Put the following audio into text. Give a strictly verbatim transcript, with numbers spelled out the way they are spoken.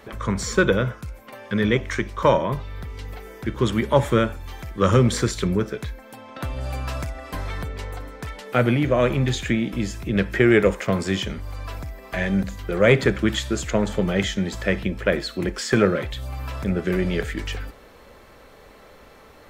consider an electric car because we offer the home system with it. I believe our industry is in a period of transition, and the rate at which this transformation is taking place will accelerate in the very near future.